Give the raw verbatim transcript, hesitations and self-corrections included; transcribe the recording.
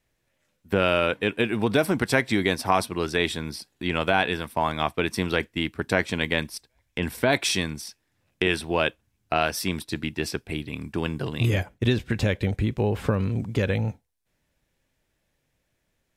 the it, it will definitely protect you against hospitalizations. You know, that isn't falling off, but it seems like the protection against infections is what uh, seems to be dissipating, dwindling. Yeah, it is protecting people from getting